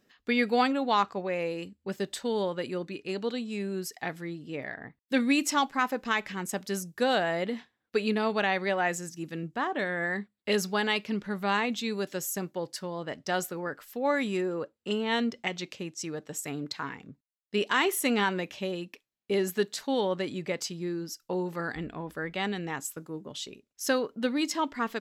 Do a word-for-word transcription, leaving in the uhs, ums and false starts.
but you're going to walk away with a tool that you'll be able to use every year. The retail profit pie concept is good, but you know what I realize is even better is when I can provide you with a simple tool that does the work for you and educates you at the same time. The icing on the cake is the tool that you get to use over and over again, and that's the Google Sheet. So the retail profit